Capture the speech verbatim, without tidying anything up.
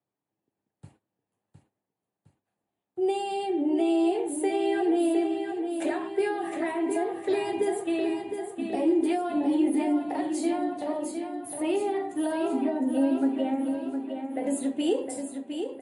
Name, name, say your name. Clap your hands and play this game. Bend your knees and touch your toes. Say out loud your name again. Let us repeat. Let us repeat.